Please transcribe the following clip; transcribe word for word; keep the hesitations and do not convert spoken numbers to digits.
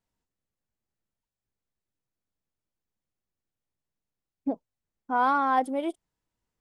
हाँ आज मेरी